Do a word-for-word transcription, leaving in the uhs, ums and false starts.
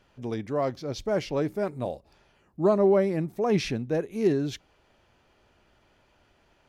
deadly drugs, especially fentanyl. Runaway inflation that is